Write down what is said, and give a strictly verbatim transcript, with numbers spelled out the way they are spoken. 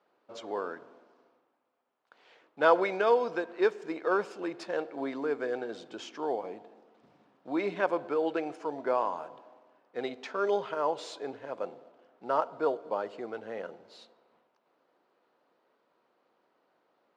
God's word. Now we know that if the earthly tent we live in is destroyed, we have a building from God, an eternal house in heaven, not built by human hands.